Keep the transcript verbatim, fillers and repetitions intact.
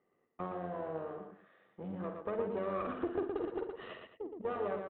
ああ、ね、やっぱりじゃあ、じゃあやっ